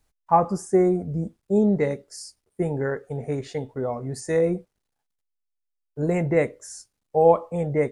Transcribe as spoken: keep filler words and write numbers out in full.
how to say the index finger in Haitian Creole. You say l'index or index